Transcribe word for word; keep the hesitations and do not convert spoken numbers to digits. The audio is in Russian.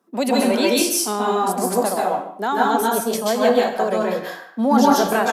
Будем, Будем говорить а, с двух сторон. сторон. Да, да, у нас есть человек, человек который может запрашивать